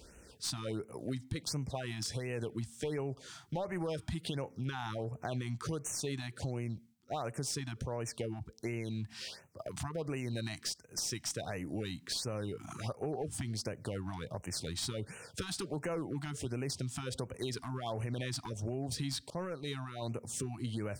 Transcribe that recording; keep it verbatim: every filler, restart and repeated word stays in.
So we've picked some players here that we feel might be worth picking up now, and then could see their coin. Oh, I could see the price go up in probably in the next six to eight weeks. So all, all things that go right, obviously. So first up, we'll go we'll go through the list, and first up is Raul Jimenez of Wolves. He's currently around forty U S